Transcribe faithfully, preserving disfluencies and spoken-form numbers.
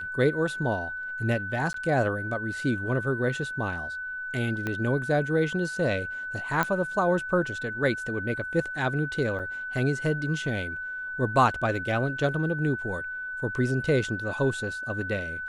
great or small, in that vast gathering but received one of her gracious smiles, and it is no exaggeration to say that half of the flowers purchased at rates that would make a Fifth Avenue tailor hang his head in shame were bought by the gallant gentleman of Newport for presentation to the hostess of the day.